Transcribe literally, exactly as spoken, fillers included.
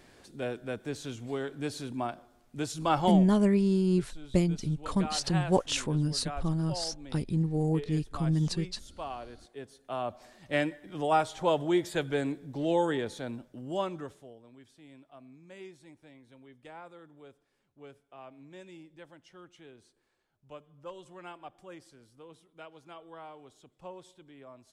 that, that this is where this is my this is my home. Another eve bent in constant watchfulness upon us, I inwardly commented. It's, it's, uh, and the last twelve weeks have been glorious and wonderful, and we've seen amazing things, and we've gathered with with uh, many different churches. But those were not my places. Those that was not where I was supposed to be on